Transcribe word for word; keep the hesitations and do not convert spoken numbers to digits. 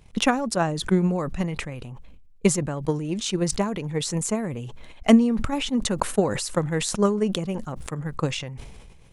The child's eyes grew more penetrating. Isabel believed she was doubting her sincerity, and the impression took force from her slowly getting up from her cushion.